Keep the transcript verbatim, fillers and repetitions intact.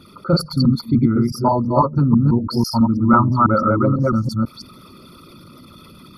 Custom figures called open books on the ground were a renaissance.